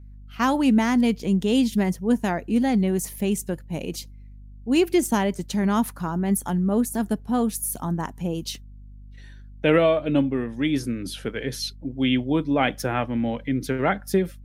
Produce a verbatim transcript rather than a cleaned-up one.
how we manage engagement with our Yle News Facebook page. We've decided to turn off comments on most of the posts on that page. There are a number of reasons for this. We would like to have a more interactive